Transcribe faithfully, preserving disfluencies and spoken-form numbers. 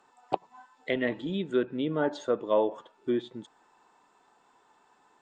Energie wird niemals verbraucht, höchstens